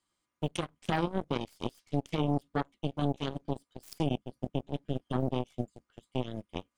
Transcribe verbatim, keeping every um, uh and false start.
The doctrinal basis contains what evangelicals perceive as the biblical foundations of Christianity.